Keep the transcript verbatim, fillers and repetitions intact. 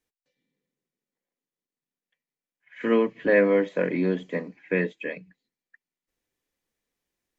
Fruit flavors are used in fizz drinks.